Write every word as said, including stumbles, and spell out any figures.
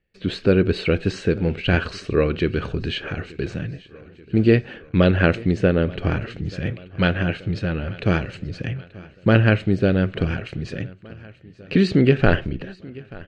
دوست داره به صورت سوم شخص راجع به خودش حرف بزنه. میگه من حرف میزنم تو حرف میزنی، من حرف میزنم تو حرف میزنی، من حرف میزنم تو حرف میزنی. کریس میگه فهمیدم.